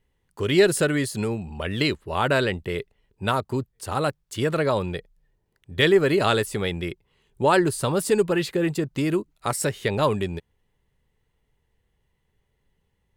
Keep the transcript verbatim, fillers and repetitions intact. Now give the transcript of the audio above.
Courier సర్వీస్ను మళ్ళీ వాడాలంటే నాకు చాలా చీదరగా ఉంది. డెలివరీ ఆలస్యమైంది, వాళ్ళు సమస్యను పరిష్కరించే తీరు అసహ్యంగా ఉండింది.